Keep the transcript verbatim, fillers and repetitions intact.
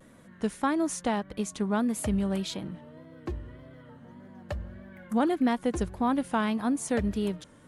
The final step is to run the simulation. One of methods of quantifying uncertainty of